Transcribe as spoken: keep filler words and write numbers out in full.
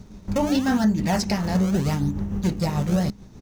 พรุ่งนี้มันวันหยุดราชการแล้วรู้หรือยังหยุดยาวด้วย